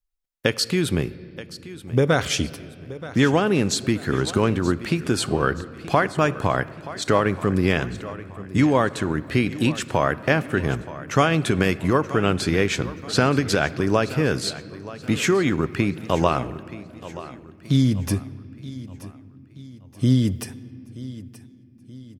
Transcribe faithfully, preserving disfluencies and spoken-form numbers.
Excuse me. ببخشید. The Iranian speaker is going to repeat this word part by part, starting from the end. You are to repeat each part after him, trying to make your pronunciation sound exactly like his. Be sure you repeat aloud. Eid. Eid.